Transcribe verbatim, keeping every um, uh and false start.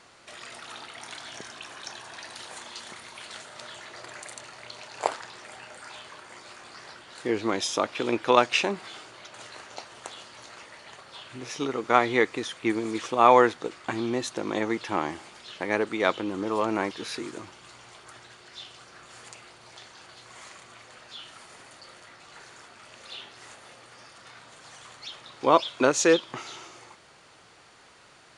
Here's my succulent collection. This little guy here keeps giving me flowers, but I miss them every time. I gotta be up in the middle of the night to see them. Well, that's it.